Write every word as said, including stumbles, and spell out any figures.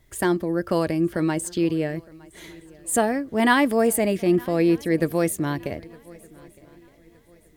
Sample recording from my studio. So, when I voice anything for you through the voice market,